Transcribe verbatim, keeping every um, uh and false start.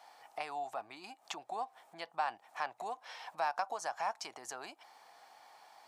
e u và Mỹ, Trung Quốc, Nhật Bản, Hàn Quốc và các quốc gia khác trên thế giới